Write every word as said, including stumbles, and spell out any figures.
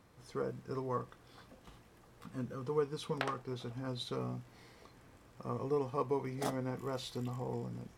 thread, it'll work. And the way this one worked is it has uh, a little hub over here, and it rests in the hole, and it